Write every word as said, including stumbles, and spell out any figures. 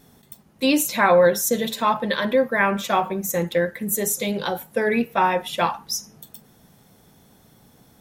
These towers sit atop an underground shopping centre consisting of thirty-five shops.